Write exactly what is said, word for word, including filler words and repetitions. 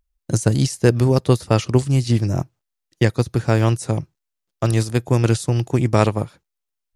Zaiste była to twarz równie dziwna, jak odpychająca, o niezwykłym rysunku i barwach.